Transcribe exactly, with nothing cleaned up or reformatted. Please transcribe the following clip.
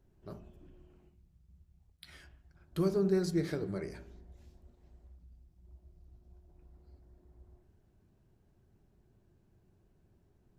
¿no? ¿Tú a dónde has viajado, María?